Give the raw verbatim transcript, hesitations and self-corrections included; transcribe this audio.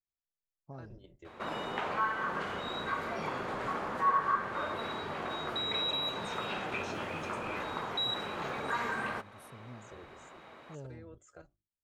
はい。犯人っていうのは、そうですよね。そうです。それをええ。使っ